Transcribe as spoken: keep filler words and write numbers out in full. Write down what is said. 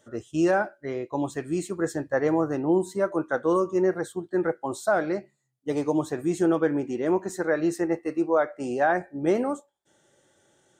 Protegida, eh, como servicio presentaremos denuncia contra todos quienes resulten responsables, ya que como servicio no permitiremos que se realicen este tipo de actividades, menos